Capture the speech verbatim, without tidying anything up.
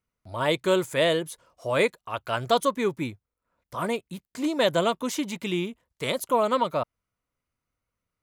Michael Phelps हो एक आकांताचो पेंवपी. ताणें इतलीं मेदालां कशीं जिखलीं तेंच कळना म्हाका!